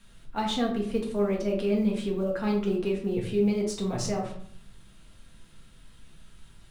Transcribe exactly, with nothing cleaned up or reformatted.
I shall be fit for it again if you will kindly give me a few minutes to myself.